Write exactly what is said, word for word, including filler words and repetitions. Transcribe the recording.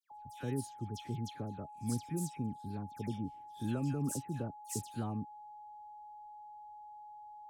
ꯇꯔꯦꯠ ꯁꯨꯕ ꯆꯍꯤꯆꯥꯗ ꯃꯨꯁꯂꯤꯝꯁꯤꯡ ꯂꯥꯛꯄꯗꯒꯤ ꯂꯝꯗꯝ ꯑꯁꯤꯗ ꯏꯁꯂꯥꯝ